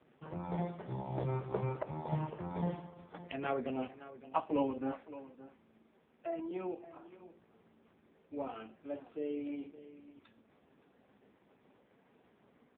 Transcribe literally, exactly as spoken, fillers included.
And now we're gonna upload a new one. Let's say